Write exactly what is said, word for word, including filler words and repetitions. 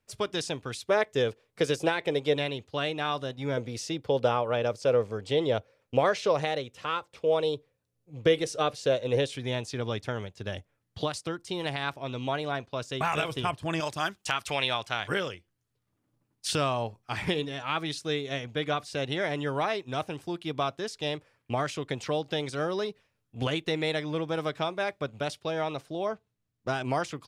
Let's put this in perspective because it's not going to get any play now that U M B C pulled out right upset of Virginia. Marshall had a top twenty biggest upset in the history of the N C double A tournament today. Plus thirteen and a half on the money line, plus eight. Wow, that was top twenty all time? Top twenty all time. Really? So, I mean, obviously a big upset here. And you're right, nothing fluky about this game. Marshall controlled things early. Late, they made a little bit of a comeback, but best player on the floor, uh, Marshall